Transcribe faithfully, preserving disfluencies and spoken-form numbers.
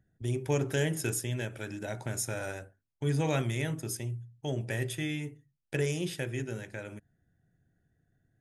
bem importantes, assim, né, para lidar com essa, com isolamento, assim. Bom, um pet preenche a vida, né, cara?